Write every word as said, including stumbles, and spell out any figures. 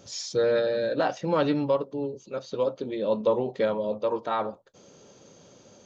بس آه، لا، في معيدين برضو في نفس الوقت بيقدروك، يعني بيقدروا تعبك.